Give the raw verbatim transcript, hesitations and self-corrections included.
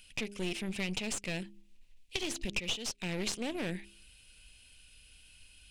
strictly from Francesca. It is Patricia's iris lover.